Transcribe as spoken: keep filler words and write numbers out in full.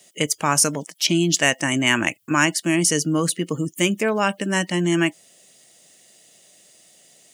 it's possible to change that dynamic. My experience is most people who think they're locked in that dynamic